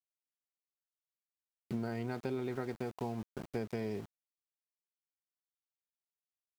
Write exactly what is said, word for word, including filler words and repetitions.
Imagínate la libra que te compre, te, te